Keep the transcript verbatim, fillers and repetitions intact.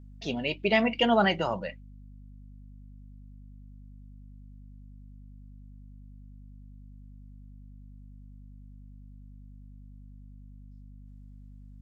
কি, মানে এই পিরামিড কেন বানাইতে হবে?